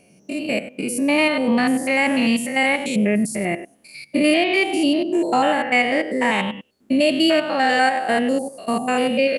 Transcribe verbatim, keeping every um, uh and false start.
ठीक है, इसमें women's wear, men's wear and children's wear. Relate a theme to all apparel line. Maybe a color, a look, a holiday